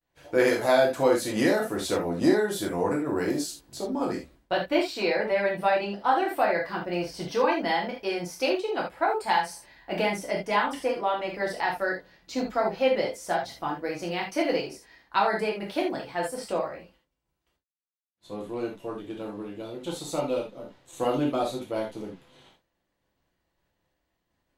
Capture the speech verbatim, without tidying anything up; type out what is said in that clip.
They have had twice a year for several years in order to raise some money. But this year, they're inviting other fire companies to join them in staging a protest against a downstate lawmaker's effort to prohibit such fundraising activities. Our Dave McKinley has the story. So it's really important to get everybody together, just to send a, a friendly message back to the